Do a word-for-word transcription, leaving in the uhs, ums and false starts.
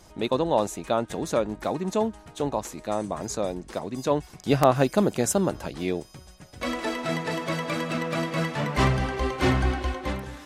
美國東岸時間早上九點鐘，中國時間晚上九點鐘。以下係今日嘅新聞提要。